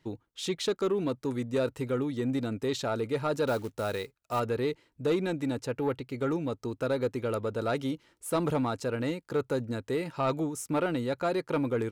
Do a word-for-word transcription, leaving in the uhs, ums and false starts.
ಶಿಕ್ಷಕರು ಮತ್ತು ವಿದ್ಯಾರ್ಥಿಗಳು ಎಂದಿನಂತೆ ಶಾಲೆಗೆ ಹಾಜರಾಗುತ್ತಾರೆ, ಆದರೆ ದೈನಂದಿನ ಚಟುವಟಿಕೆಗಳು ಮತ್ತು ತರಗತಿಗಳ ಬದಲಾಗಿ ಸಂಭ್ರಮಾಚರಣೆ, ಕೃತಜ್ಞತೆ ಹಾಗೂ ಸ್ಮರಣೆಯ ಕಾರ್ಯಕ್ರಮಗಳಿರುತ್ತವೆ.